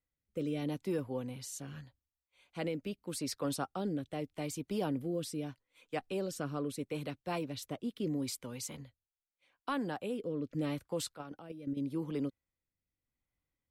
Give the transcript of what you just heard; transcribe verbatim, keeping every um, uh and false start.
näyttelijänä työhuoneessaan. Hänen pikkusiskonsa Anna täyttäisi pian vuosia ja Elsa halusi tehdä päivästä ikimuistoisen. Anna ei ollut näet koskaan aiemmin juhlinut